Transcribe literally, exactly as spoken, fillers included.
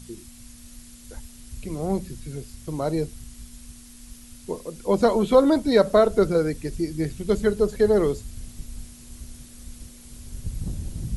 Sí. Es que no, sí, sí, sí, son varias. O, o sea, usualmente y aparte, o sea, de que si disfruto ciertos géneros,